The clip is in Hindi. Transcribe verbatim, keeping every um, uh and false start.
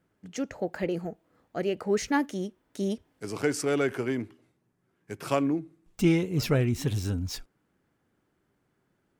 जुट हो खड़े हों और ये घोषणा की कि Dear Israeli citizens,